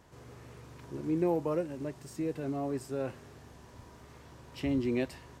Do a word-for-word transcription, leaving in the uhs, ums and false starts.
let me know about it. I'd like to see it. I'm always uh, changing it.